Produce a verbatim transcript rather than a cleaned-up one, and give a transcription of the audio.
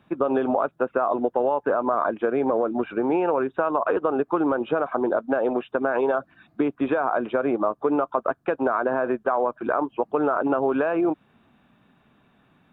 أيضا للمؤسسة المتواطئة مع الجريمة والمجرمين، ورسالة أيضا لكل من جنح من أبناء مجتمعنا باتجاه الجريمة. كنا قد أكدنا على هذه الدعوة في الأمس وقلنا أنه لا يمكن